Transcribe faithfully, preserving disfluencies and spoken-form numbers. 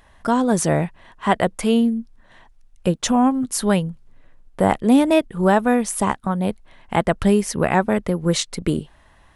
Gallagher had obtained a charmed swing that landed whoever sat on it at the place wherever they wished to be.